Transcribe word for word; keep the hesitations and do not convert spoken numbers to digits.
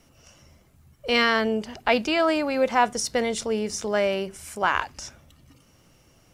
And ideally we would have the spinach leaves lay flat.